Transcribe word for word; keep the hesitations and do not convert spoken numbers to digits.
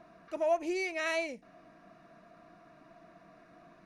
ก็เพราะว่าพี่ไง